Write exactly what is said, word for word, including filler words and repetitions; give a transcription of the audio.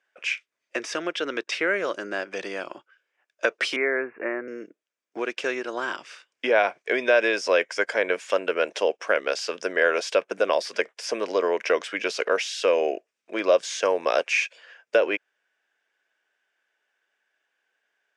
And so much of the material in that video appears in Would It Kill You to Laugh? Yeah, I mean, that is, like, the kind of fundamental premise of the Meredith stuff, but then also the, some of the literal jokes we just, like, are so, we love so much that we